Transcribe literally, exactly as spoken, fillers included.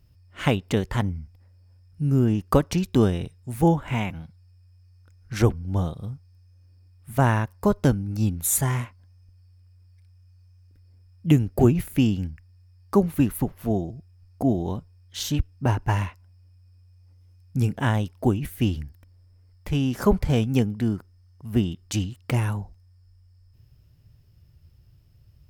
hãy trở thành người có trí tuệ vô hạn, rộng mở và có tầm nhìn xa. Đừng quấy phiền công việc phục vụ của Shiv Baba. Những ai quấy phiền thì không thể nhận được vị trí cao.